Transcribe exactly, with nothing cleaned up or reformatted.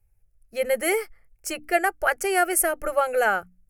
என்னது, சிக்கன பச்சையாவே சாப்பிடுவாங்களா?